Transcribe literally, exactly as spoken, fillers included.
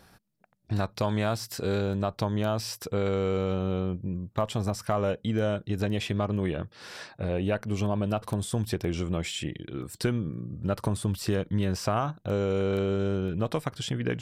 Natomiast, natomiast patrząc na skalę, ile jedzenia się marnuje, jak dużo mamy nadkonsumpcję tej żywności, w tym nadkonsumpcję mięsa, no to faktycznie widać,